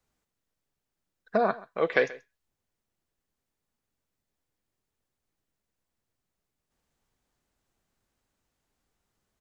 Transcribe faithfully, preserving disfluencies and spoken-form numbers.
Huh, okay.